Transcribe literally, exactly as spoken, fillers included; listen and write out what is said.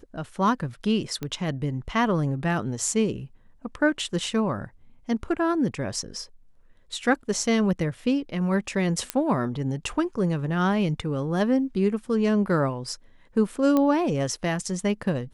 a flock of geese which had been paddling about in the sea approached the shore and put on the dresses, struck the sand with their feet, and were transformed in the twinkling of an eye into eleven beautiful young girls who flew away as fast as they could.